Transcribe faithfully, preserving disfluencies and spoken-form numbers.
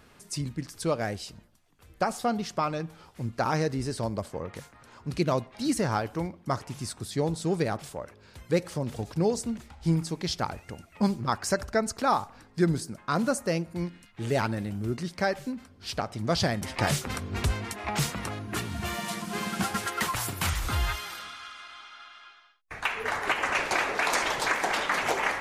Zielbild zu erreichen. Das fand ich spannend und daher diese Sonderfolge. Und genau diese Haltung macht die Diskussion so wertvoll. Weg von Prognosen hin zur Gestaltung. Und Max sagt ganz klar, wir müssen anders denken, lernen in Möglichkeiten statt in Wahrscheinlichkeiten.